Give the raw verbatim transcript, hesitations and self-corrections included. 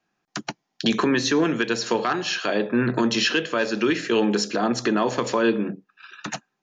Die Kommission wird das Voranschreiten und die schrittweise Durchführung des Plans genau verfolgen.